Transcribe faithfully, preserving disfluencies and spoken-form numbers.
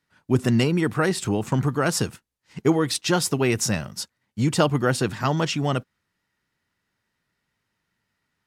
with the Name Your Price tool from Progressive. It works just the way it sounds. You tell Progressive how much you want to